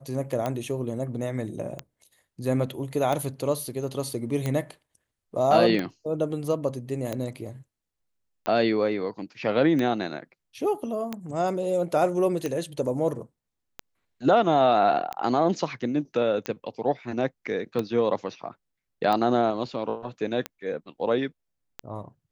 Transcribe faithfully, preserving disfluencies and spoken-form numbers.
هناك كان عندي شغل هناك بنعمل آه، زي ما تقول كده، عارف التراس كده، تراس كبير هناك. ايوه فكنا بنظبط الدنيا هناك يعني. ايوه ايوه، كنتوا شغالين يعني هناك. شغل اه، ما اعمل ايه، وانت عارف لقمة العيش بتبقى مرة. لا انا انا انصحك ان انت تبقى تروح هناك كزيارة فسحة. يعني انا مثلا رحت هناك من قريب. اه